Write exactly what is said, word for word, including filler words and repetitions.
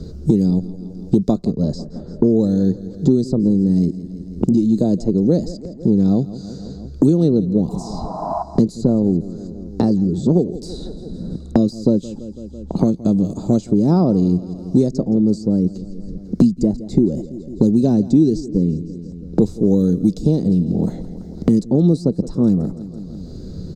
you know, your bucket list, or doing something that you, you got to take a risk, you know? We only live once. And so, as a result of such harsh, of a harsh reality, we have to almost, like, beat death to it. Like, we got to do this thing before we can't anymore. And it's almost like a timer.